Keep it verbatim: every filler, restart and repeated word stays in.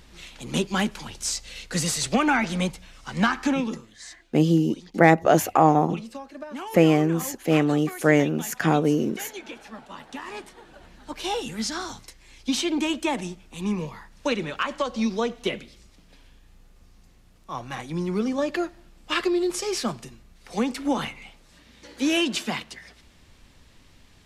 and make my points, because this is one argument I'm not going to lose. May he wrap us all, fans, no, no, no. family, friends, colleagues. Then you get to rebut. Got it? Okay, resolved. You shouldn't date Debbie anymore. Wait a minute, I thought that you liked Debbie. Oh, Matt, you mean you really like her? Well, how come you didn't say something? Point one, the age factor.